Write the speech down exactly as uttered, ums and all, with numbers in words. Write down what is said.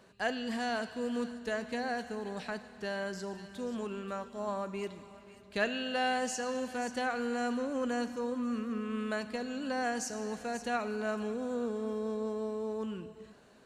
ألهاكم التكاثر حتى زرتم المقابر كلا سوف تعلمون ثم كلا سوف تعلمون